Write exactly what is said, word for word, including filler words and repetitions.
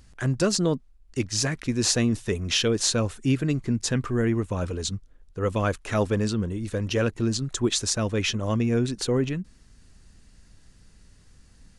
And does not exactly the same thing show itself even in contemporary revivalism, the revived Calvinism and evangelicalism to which the Salvation Army owes its origin?